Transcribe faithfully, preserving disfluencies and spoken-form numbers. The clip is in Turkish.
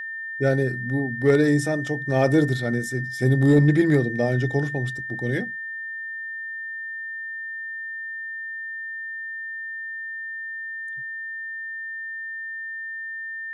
Yani bu böyle insan çok nadirdir. Hani se- senin bu yönünü bilmiyordum. Daha önce konuşmamıştık bu konuyu.